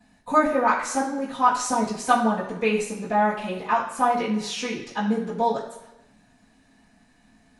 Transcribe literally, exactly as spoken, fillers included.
Courfeyrac suddenly caught sight of someone at the base of the barricade outside in the street amid the bullets.